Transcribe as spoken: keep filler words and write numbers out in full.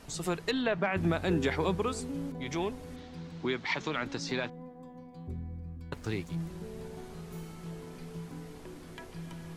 صفر إلا بعد ما أنجح وأبرز يجون ويبحثون عن تسهيلات طريقي.